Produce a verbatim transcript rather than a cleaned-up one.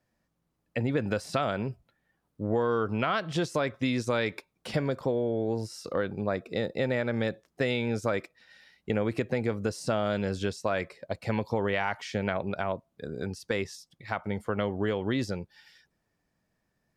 and even the sun were not just like these like chemicals or like in- inanimate things. Like, you know, we could think of the sun as just like a chemical reaction out in, out in space happening for no real reason.